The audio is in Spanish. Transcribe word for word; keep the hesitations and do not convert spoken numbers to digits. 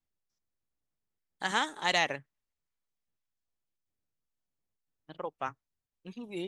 Ajá, arar. Ropa.